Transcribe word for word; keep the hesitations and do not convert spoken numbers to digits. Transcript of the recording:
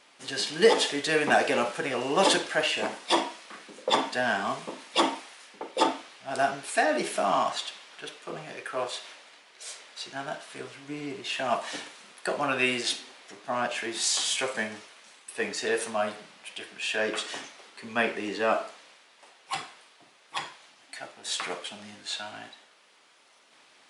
Just literally doing that again. I'm putting a lot of pressure down like that, and fairly fast, just pulling it across. See, now that feels really sharp. I've got one of these proprietary stropping things here for my different shapes. You can make these up. A couple of strops on the inside.